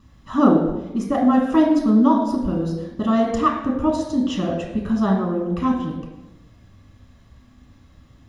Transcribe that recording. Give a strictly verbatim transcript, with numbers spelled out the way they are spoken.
hope is that my friends will not suppose that I attack the Protestant Church because I am a Roman Catholic.